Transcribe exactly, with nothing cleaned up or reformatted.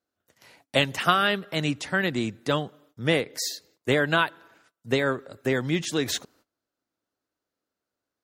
And time and eternity don't mix. They are not, they are, they are mutually exclusive.